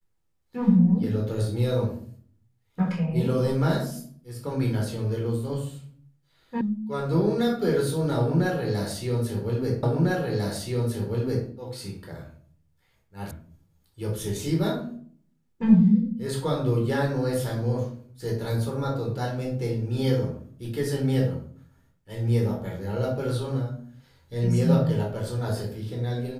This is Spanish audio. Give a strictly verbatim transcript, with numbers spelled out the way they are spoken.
Ujú. y el otro es miedo. Ok. Y lo demás es combinación de los dos. Mm. Cuando una persona, una relación se vuelve, una relación se vuelve tóxica y obsesiva, Ujú. es cuando ya no es amor, se transforma totalmente en miedo. ¿Y qué es el miedo? El miedo a perder a la persona, el miedo a que la Exacto. persona se fije en alguien